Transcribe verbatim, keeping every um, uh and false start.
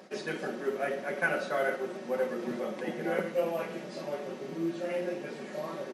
It's a different group. I, I kind of started with whatever group I'm thinking of. You ever go like in something like the blues or anything, just for fun?